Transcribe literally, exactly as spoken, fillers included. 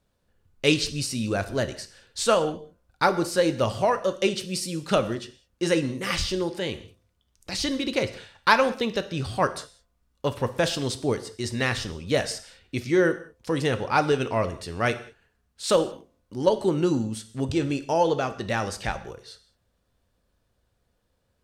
H B C U athletics. So I would say the heart of H B C U coverage is a national thing. That shouldn't be the case. I don't think that the heart of professional sports is national. Yes, if you're, for example, I live in Arlington, right? So local news will give me all about the Dallas Cowboys.